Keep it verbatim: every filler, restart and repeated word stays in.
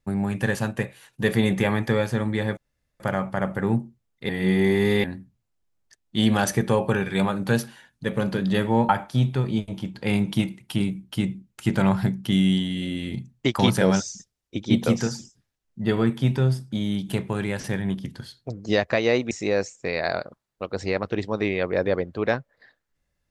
Muy, muy interesante. Definitivamente voy a hacer un viaje para, para Perú. eh, y más que todo por el río Amazonas. Entonces, de pronto llego a Quito y en Quito, en Qui- Qui- Qui- Quito, no, Qui- ¿cómo se llama? Iquitos, Iquitos. Iquitos. Llego a Iquitos y ¿qué podría hacer en Iquitos? Y acá ya hay visitas de, a lo que se llama turismo de, de aventura.